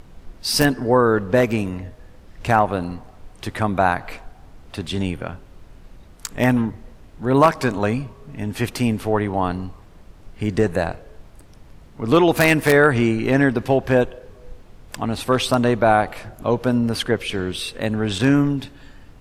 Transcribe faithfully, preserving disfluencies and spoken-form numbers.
sent word begging Calvin to come back to Geneva. And reluctantly, in fifteen forty-one, he did that. With little fanfare, he entered the pulpit on his first Sunday back, opened the scriptures, and resumed